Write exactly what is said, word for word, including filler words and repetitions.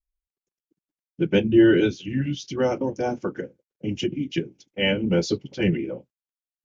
The bendir is used throughout North Africa, ancient Egypt and Mesopotamia.